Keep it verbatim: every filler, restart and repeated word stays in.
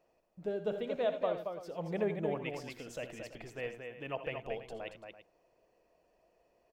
The the thing about both, so I'm going to ignore Nix's for the sake of this because they're they're not being bought to make.